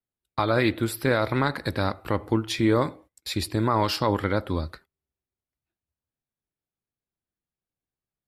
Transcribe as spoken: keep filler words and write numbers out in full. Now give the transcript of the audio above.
Hala dituzte armak eta propultsio sistema oso aurreratuak.